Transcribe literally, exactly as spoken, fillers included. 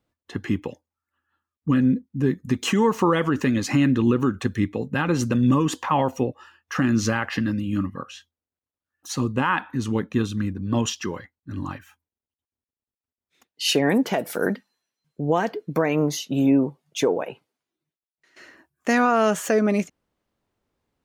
to people. When the, the cure for everything is hand delivered to people, that is the most powerful transaction in the universe. So that is what gives me the most joy in life. Sharon Tedford, what brings you joy? There are so many things.